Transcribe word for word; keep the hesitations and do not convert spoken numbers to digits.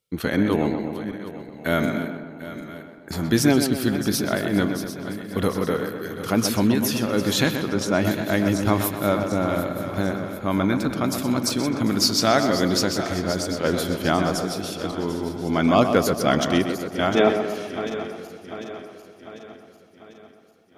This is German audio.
Veränderung. Ähm, so ein bisschen habe ich das Gefühl, ein bisschen eine, oder, oder transformiert sich euer Geschäft, oder ist es eigentlich, eigentlich eine äh, permanente Transformation, kann man das so sagen? Weil wenn du sagst, okay, da ist in drei bis fünf Jahren, was weiß ich, also wo, wo mein Markt da sozusagen steht, ja. ja.